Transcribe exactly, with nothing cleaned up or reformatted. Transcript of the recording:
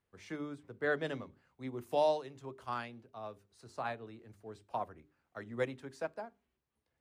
or shoes, the bare minimum, we would fall into a kind of societally enforced poverty. Are you ready to accept that?